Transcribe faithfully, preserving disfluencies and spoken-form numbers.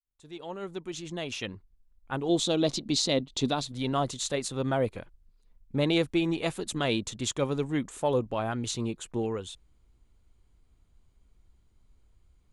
To the honour of the British nation, and also let it be said to that of the United States of America, many have been the efforts made to discover the route followed by our missing explorers.